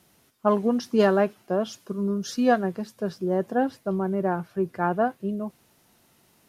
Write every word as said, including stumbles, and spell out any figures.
Alguns dialectes pronuncien aquestes lletres de manera africada i no.